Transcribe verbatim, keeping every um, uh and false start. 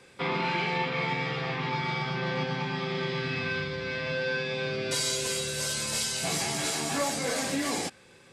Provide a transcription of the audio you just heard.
Stronger than you.